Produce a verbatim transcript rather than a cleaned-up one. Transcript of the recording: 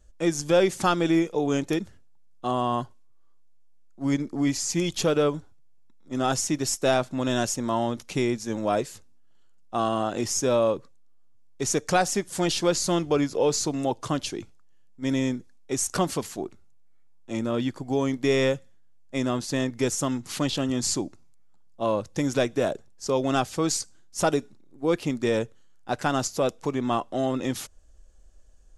it's very family oriented. Uh, we we see each other. You know, I see the staff more than I see my own kids and wife. Uh, it's a it's a classic French restaurant, but it's also more country, meaning it's comfort food. You know, you could go in there, you know what I'm saying, get some French onion soup, uh, things like that. So when I first started working there, I kind of started putting my own influence.